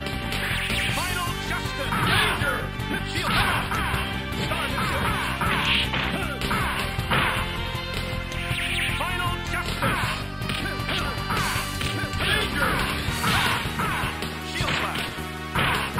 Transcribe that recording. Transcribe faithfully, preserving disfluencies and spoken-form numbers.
Final Justice! Danger! Hip shield! Final Justice! Danger! Shield flash!